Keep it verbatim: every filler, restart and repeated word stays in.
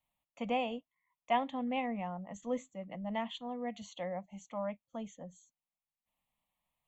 Today, Downtown Marion is listed in the National Register of Historic Places.